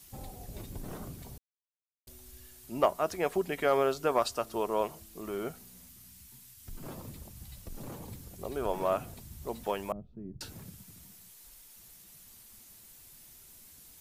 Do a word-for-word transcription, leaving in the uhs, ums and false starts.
Na, hát igen, futni kell, mert ez Devastatorról lő. Na, mi van már? Robbanj már szét.